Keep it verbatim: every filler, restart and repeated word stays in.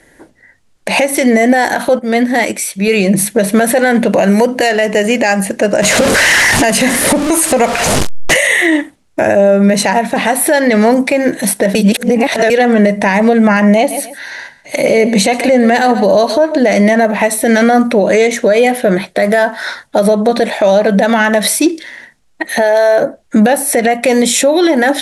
بحيث ان انا اخد منها experience، بس مثلا تبقى المدة لا تزيد عن ستة اشهر عشان بصراحة آه، مش عارفة، حاسة ان ممكن استفيد كتيرة من التعامل مع الناس آه، بشكل ما او باخر، لان انا بحس ان انا انطوائية شوية، فمحتاجة اظبط الحوار ده مع نفسي. آه، بس لكن الشغل نفسه